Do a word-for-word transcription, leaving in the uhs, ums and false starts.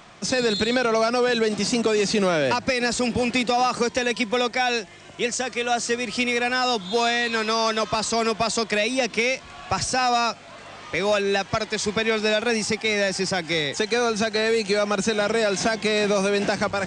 El primero lo ganó Bell veinticinco diecinueve. Apenas un puntito abajo está el equipo local. Y el saque lo hace Virginia Granado. Bueno, no, no pasó, no pasó. Creía que pasaba. Pegó a la parte superior de la red y se queda ese saque. Se quedó el saque de Vicky. Va Marcela Rea al saque. Dos de ventaja para